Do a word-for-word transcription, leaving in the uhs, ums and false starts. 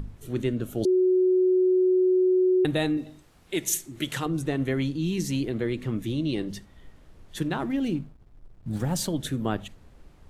within the full. And then it becomes then very easy and very convenient to not really wrestle too much